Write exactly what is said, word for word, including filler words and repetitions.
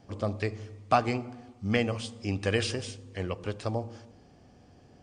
importante, paguen menos intereses en los préstamos